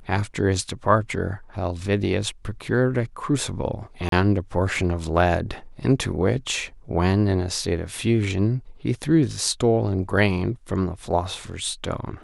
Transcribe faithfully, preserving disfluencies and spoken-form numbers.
After his departure, Helvidius procured a crucible and a portion of lead, into which, when in a state of fusion, he threw the stolen grain from the philosopher's stone.